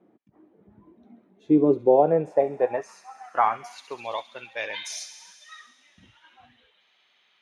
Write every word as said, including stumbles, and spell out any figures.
She was born in Saint-Denis, France to Moroccan parents.